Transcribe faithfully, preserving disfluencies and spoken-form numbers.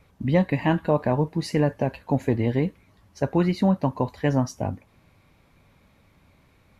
Bien que Hancock a repoussé l'attaque confédérée, sa position est encore très instable.